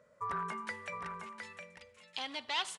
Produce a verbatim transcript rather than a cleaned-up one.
And the best